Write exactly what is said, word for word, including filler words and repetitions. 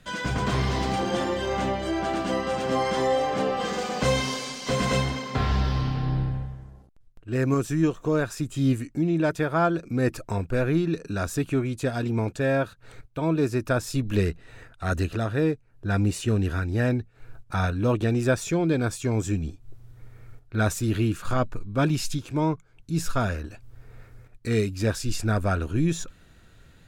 Les mesures coercitives unilatérales mettent en péril la sécurité alimentaire dans les États ciblés, a déclaré la mission iranienne à l'Organisation des Nations Unies. La Syrie frappe balistiquement Israël et exercice naval russe